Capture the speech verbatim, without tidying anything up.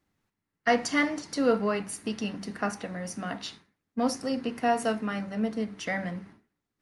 I tend to avoid speaking to customers much, mostly because of my limited German.